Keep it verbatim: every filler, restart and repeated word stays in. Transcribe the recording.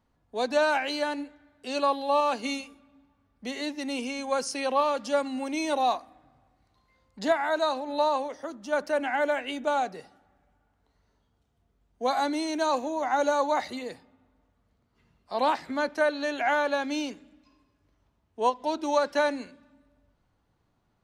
وداعيا إلى الله بإذنه وسراجا منيرا جعله الله حجة على عباده وأمينه على وحيه، رحمة للعالمين وقدوة